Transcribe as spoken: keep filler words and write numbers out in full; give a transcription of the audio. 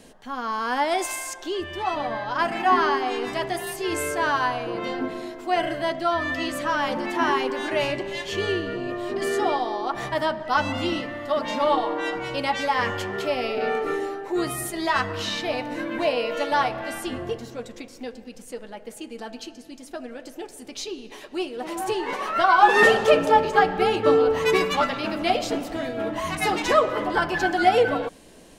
Pasquito arrived at the seaside, where the donkeys hide the tide bread. He saw the Bandito Joe in a black cave, whose slack shape waved like the sea. Thetis wrote a treatise, noting wheat is silver like the sea. They loved each sheet, sweet as foam, and wrote his notices that she will see the wheat king sluggish like Babel before the League of Nations grew. So Joe had the luggage and the label.